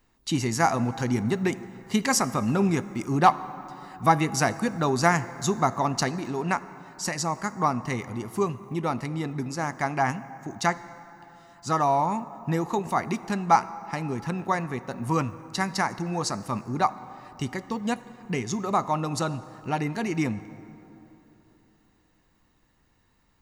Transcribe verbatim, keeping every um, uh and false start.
chỉ xảy ra ở một thời điểm nhất định khi các sản phẩm nông nghiệp bị ứ đọng. Và việc giải quyết đầu ra giúp bà con tránh bị lỗ nặng sẽ do các đoàn thể ở địa phương như đoàn thanh niên đứng ra cáng đáng, phụ trách. Do đó, nếu không phải đích thân bạn hay người thân quen về tận vườn, trang trại thu mua sản phẩm ứ đọng, thì cách tốt nhất để giúp đỡ bà con nông dân là đến các địa điểm